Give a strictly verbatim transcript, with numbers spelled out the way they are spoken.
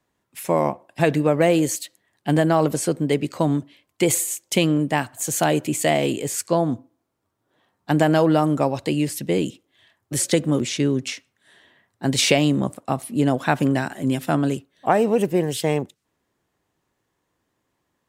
for how they were raised, and then all of a sudden they become this thing that society say is scum, and they're no longer what they used to be. The stigma was huge, and the shame of, of you know, having that in your family. I would have been ashamed.